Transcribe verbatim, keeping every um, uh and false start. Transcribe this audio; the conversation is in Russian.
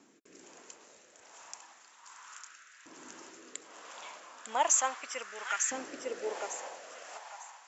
мэр санкт-петербурга санкт-петербурга